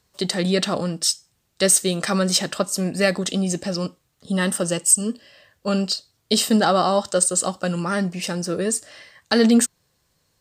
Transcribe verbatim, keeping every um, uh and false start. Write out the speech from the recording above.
detaillierter und deswegen kann man sich halt trotzdem sehr gut in diese Person hineinversetzen. Und ich finde aber auch, dass das auch bei normalen Büchern so ist. Allerdings